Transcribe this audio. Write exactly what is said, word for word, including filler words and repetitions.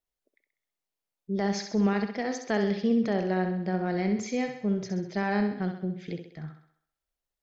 Les comarques del hinterland de València concentraren el conflicte.